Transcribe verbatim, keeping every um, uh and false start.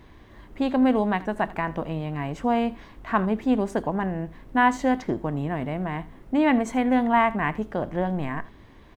พี่ก็ไม่รู้แม็กจะจัดการตัวเองยังไงช่วยทำให้พี่รู้สึกว่ามันน่าเชื่อถือกว่านี้หน่อยได้ไหมนี่มันไม่ใช่เรื่องแรกนะที่เกิดเรื่องเนี้ย